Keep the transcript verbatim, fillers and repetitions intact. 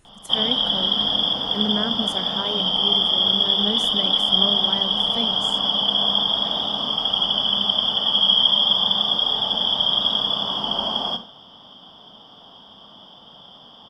It's very cold, and the mountains are high and beautiful, and there are no snakes and no wild things.